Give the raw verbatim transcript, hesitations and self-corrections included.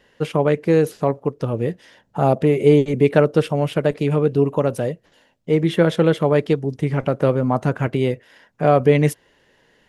তো সবাইকে সলভ করতে হবে। আহ, আপনি এই বেকারত্ব সমস্যাটা কিভাবে দূর করা যায় এই বিষয়ে আসলে সবাইকে বুদ্ধি খাটাতে হবে, মাথা খাটিয়ে ব্রেন